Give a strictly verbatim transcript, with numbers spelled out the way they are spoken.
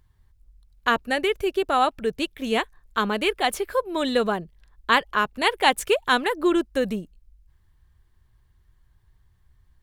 আপনাদের থেকে পাওয়া প্রতিক্রিয়া আমাদের কাছে খুব মূল্যবান আর আপনার কাজকে আমরা গুরুত্ব দিই।